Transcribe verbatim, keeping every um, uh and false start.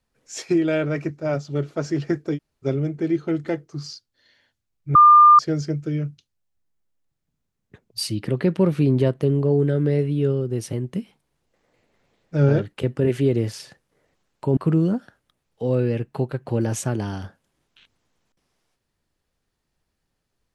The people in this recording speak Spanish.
Sí, la verdad que está súper fácil esto. Yo totalmente elijo el cactus. Una opción, siento yo. Sí, creo que por fin ya tengo una medio decente. A A ver, ver, ¿qué prefieres? ¿Comer cruda o beber Coca-Cola salada?